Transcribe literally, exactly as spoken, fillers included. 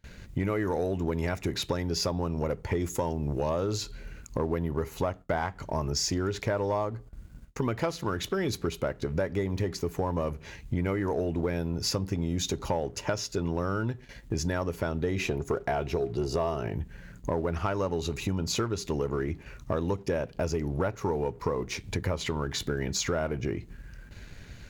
You know you're old when you have to explain to someone what a payphone was, or when you reflect back on the Sears catalog. From a customer experience perspective, that game takes the form of, you know you're old when something you used to call test and learn is now the foundation for agile design, or when high levels of human service delivery are looked at as a retro approach to customer experience strategy.